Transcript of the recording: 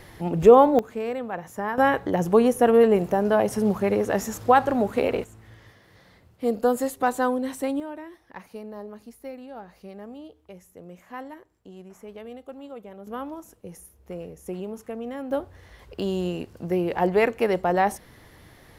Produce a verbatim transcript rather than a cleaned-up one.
Yo, mujer embarazada, las voy a estar violentando a esas mujeres, a esas cuatro mujeres. Entonces pasa una señora, ajena al magisterio, ajena a mí, este, me jala y dice, ya viene conmigo, ya nos vamos, este, seguimos caminando y de, al ver que de Palacio